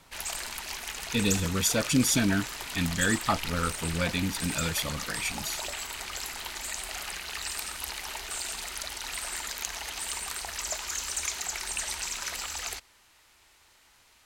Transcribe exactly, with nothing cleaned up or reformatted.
It is a reception center and very popular for weddings and other celebrations.